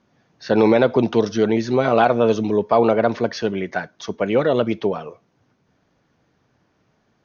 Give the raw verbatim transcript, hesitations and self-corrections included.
S'anomena contorsionisme a l'art de desenvolupar una gran flexibilitat, superior a l'habitual.